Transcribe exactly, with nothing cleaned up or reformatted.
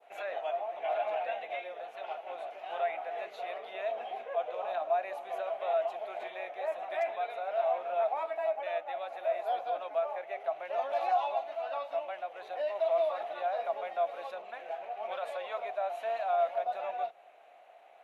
पूरा intelligence share की है और दोनों हमारे एसपी साहब चित्तूर जिले के संदीप कुमार सर और अपने देवास जिला एसपी दोनों बात करके कंबाइंड ऑपरेशन को कंबाइंड ऑपरेशन को कॉल फॉर किया है। कंबाइंड ऑपरेशन में पूरा सहयोगिता से कंचरों को